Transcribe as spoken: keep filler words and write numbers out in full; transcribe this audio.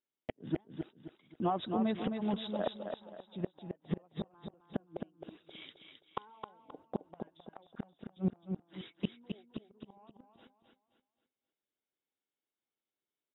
Nós começamos